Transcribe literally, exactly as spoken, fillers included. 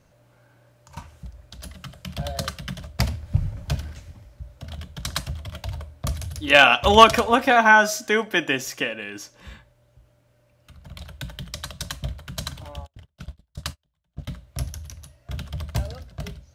Yeah, look, look at how stupid this skin is.